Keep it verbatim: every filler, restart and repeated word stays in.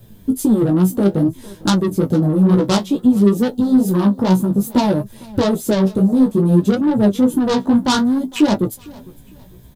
Инициирана степен. Амбицията на Уимър обаче излиза и извън класната стая. Той все още не е тинейджър, но вече основал компания, чиято